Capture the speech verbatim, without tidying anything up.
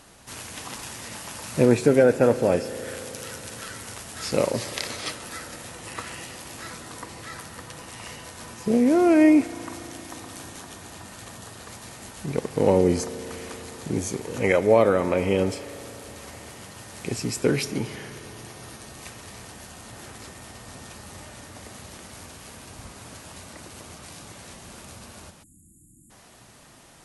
And we still got a ton of flies. So, say hi. You don't always, I got water on my hands. Guess he's thirsty.